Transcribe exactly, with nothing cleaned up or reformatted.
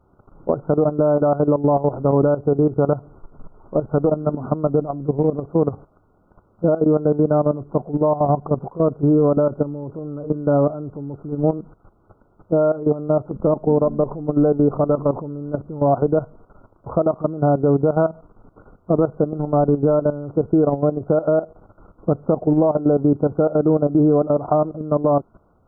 وأشهد أن لا إله إلا الله وحده لا شريك له وأشهد أن محمدا عبده ورسوله يا أيها الذين آمنوا اتقوا الله حق تقاته ولا تموتن إلا وأنتم مسلمون يا أيها الناس اتقوا ربكم الذي خلقكم من نفس واحدة وخلق منها زوجها وبث منهما رجالا كثيرا ونساء واتقوا الله الذي تساءلون به والأرحام إن الله